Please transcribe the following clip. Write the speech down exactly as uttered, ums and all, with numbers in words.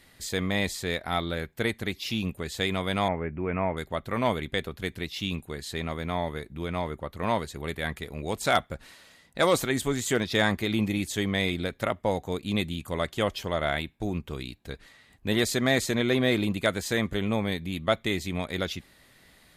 sms al tre tre cinque sei nove nove due nove quattro nove, ripeto tre tre cinque sei nove nove due nove quattro nove, se volete anche un WhatsApp. E a vostra disposizione c'è anche l'indirizzo email tra poco in edicola chiocciola rai punto it. Negli sms e nelle email indicate sempre il nome di battesimo e la città.